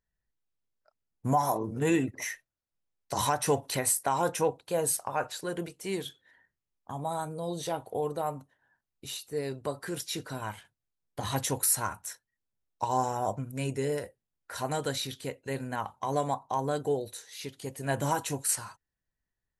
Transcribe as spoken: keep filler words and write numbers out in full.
Mal, mülk. Daha çok kes, daha çok kes. Ağaçları bitir. Aman ne olacak oradan işte bakır çıkar. Daha çok sat. Aa neydi? Kanada şirketlerine, Alama, Alagold şirketine daha çok sat.